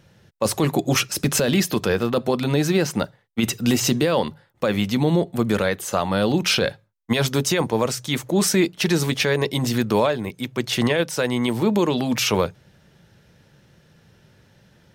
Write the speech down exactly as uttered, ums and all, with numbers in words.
Поскольку уж специалисту-то это доподлинно известно, ведь для себя он, по-видимому, выбирает самое лучшее. Между тем, поварские вкусы чрезвычайно индивидуальны, и подчиняются они не выбору лучшего,